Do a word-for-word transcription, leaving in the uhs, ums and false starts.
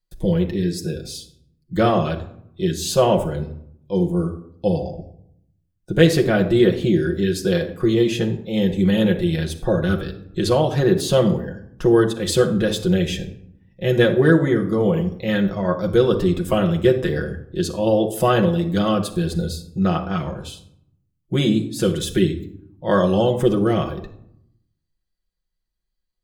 The point is this: God is sovereign over all. The basic idea here is that creation and humanity as part of it is all headed somewhere towards a certain destination, and that where we are going and our ability to finally get there is all finally God's business, not ours. We, so to speak, are along for the ride.